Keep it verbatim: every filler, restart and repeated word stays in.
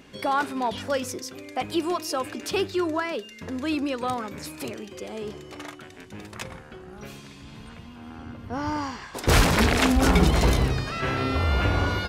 Gone from all places, that evil itself could take you away and leave me alone on this very day. Ah.